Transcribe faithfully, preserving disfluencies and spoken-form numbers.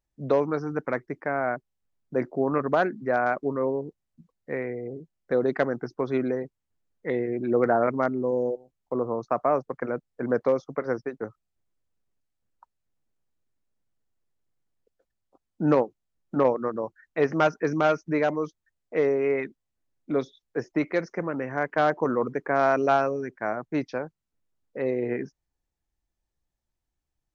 dos meses de práctica del cubo normal, ya uno eh, teóricamente es posible eh, lograr armarlo con los ojos tapados, porque la, el método es súper sencillo. No, no, no, no. Es más, es más, digamos, eh, los stickers que maneja cada color de cada lado de cada ficha, eh,